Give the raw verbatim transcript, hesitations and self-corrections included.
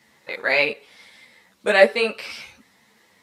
right? But I think